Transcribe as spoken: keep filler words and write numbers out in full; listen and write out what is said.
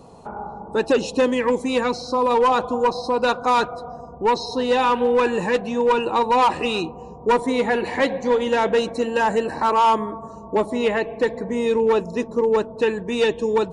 فتجتمع فيها الصلوات والصدقات والصيام والهدي والأضاحي، وفيها الحج إلى بيت الله الحرام، وفيها التكبير والذكر والتلبية